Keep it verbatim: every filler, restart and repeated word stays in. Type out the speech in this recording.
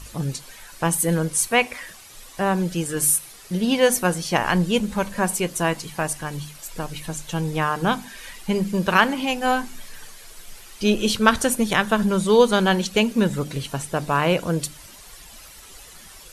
Und was Sinn und Zweck ähm, dieses Liedes, was ich ja an jedem Podcast jetzt seit, ich weiß gar nicht, glaube ich fast schon ein Jahr, ne, hinten dran hänge, die, ich mache das nicht einfach nur so, sondern ich denke mir wirklich was dabei und